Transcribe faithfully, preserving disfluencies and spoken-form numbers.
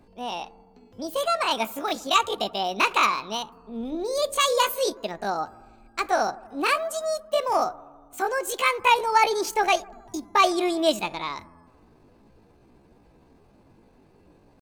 ねえ、店構えがすごい開けてて、中ね、見えちゃいやすいってのと、あと、何時に行っても、その時間帯の割に人が い, いっぱいいるイメージだから、